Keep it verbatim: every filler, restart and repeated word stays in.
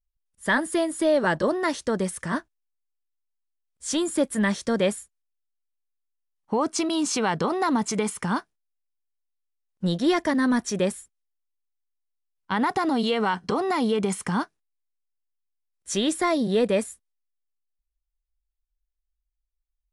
サン先生はどんな人ですか？親切な人です。ホーチミン市はどんな町ですか？賑やかな町です。あなたの家はどんな家ですか？小さい家です。